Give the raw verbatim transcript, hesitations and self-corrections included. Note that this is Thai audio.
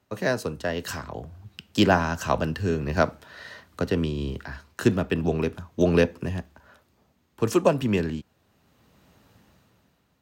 ก็แค่สนใจข่าวกีฬาข่าวบันเทิงนะครับก็จะมีอ่ะขึ้นมาเป็นวงเล็บวงเล็บนะฮะผลฟุตบอลพรีเมียร์ลีก